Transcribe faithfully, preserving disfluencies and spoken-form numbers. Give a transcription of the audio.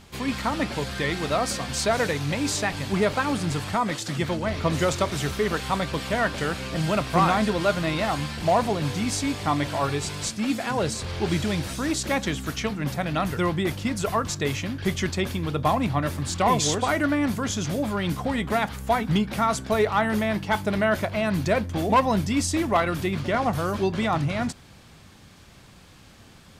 Free Comic Book Day with us on Saturday, May second. We have thousands of comics to give away. Come dressed up as your favorite comic book character and win a prize. From nine to eleven a m, Marvel and D C comic artist Steve Ellis will be doing free sketches for children ten and under. There will be a kids' art station, picture taking with a bounty hunter from Star a Wars, Spider-Man versus Wolverine choreographed fight, meet cosplay Iron Man, Captain America, and Deadpool. Marvel and D C writer Dave Gallagher will be on hand.